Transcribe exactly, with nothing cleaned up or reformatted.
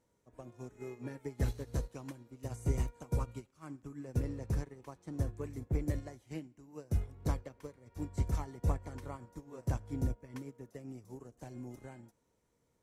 බං හොරෝ මැවේ යටට ගමන් විලාසේ ඇත්ත වගේ කණ්ඩුල මෙල්ල කරේ වචන වලින් පෙනලයි හෙන්ඩුව තඩබර පුංචි කාලේ පටන් රණ්ඩුව දකින්න බෑ නේද දැන් ඒ හොරතල් මුරන්